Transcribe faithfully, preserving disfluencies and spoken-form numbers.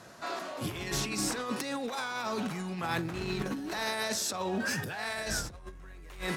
Yeah, she's something wild. You might need a lasso, lasso.